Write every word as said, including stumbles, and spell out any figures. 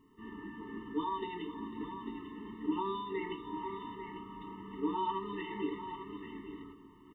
Come on, Amy. Come on, Amy. Come on, Amy.